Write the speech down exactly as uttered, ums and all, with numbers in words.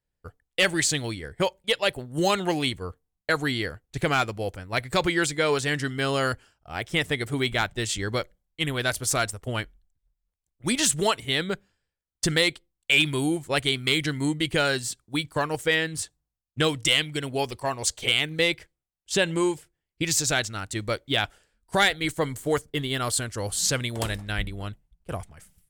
every single year. He'll get like one reliever every year to come out of the bullpen. Like a couple years ago it was Andrew Miller. Uh, I can't think of who he got this year, but anyway, that's besides the point. We just want him to make a move, like a major move, because we Cardinal fans know damn good and well the Cardinals can make said move. He just decides not to. But yeah, cry at me from fourth in the N L Central, seventy-one and ninety-one. Get off my